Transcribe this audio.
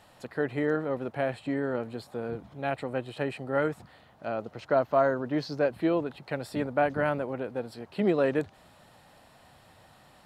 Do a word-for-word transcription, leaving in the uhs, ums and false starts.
It's occurred here over the past year of just the natural vegetation growth. Uh, the prescribed fire reduces that fuel that you kind of see in the background that, would, that is accumulated.